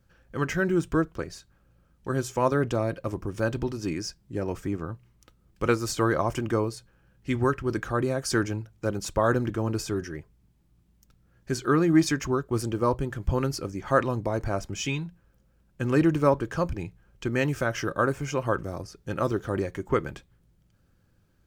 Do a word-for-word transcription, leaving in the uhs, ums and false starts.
and returned to his birthplace, where his father had died of a preventable disease, yellow fever. But as the story often goes, he worked with a cardiac surgeon that inspired him to go into surgery. His early research work was in developing components of the heart-lung bypass machine, and later developed a company to manufacture artificial heart valves and other cardiac equipment.